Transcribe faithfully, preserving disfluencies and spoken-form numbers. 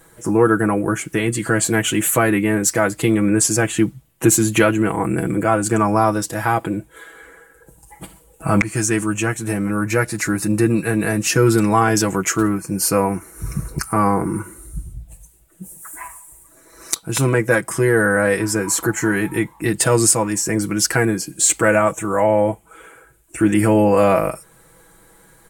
the Lord are going to worship the Antichrist and actually fight against God's kingdom. And this is actually, this is judgment on them. And God is going to allow this to happen um, because they've rejected him and rejected truth and didn't, and, and chosen lies over truth. And so, um, I just want to make that clear, right, is that scripture, it, it, it tells us all these things, but it's kind of spread out through all, through the whole, uh,